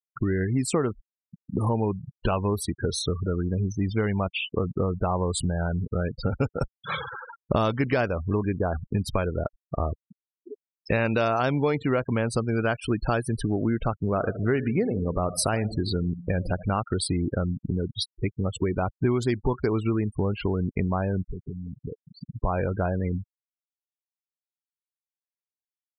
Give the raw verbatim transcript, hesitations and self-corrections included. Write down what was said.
career. He's sort of the Homo Davosicus or whatever. You know, he's he's very much a, a Davos man, right? uh, good guy though, real good guy. In spite of that, uh, and uh, I'm going to recommend something that actually ties into what we were talking about at the very beginning about scientism and technocracy. Um, you know, just taking us way back. There was a book that was really influential in, in my own thinking by a guy named